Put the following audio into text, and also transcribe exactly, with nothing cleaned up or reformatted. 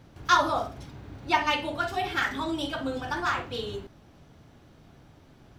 เอาเหอะยังไงกูก็ช่วยหารห้องนี้กับมึงมาตั้งหลายปี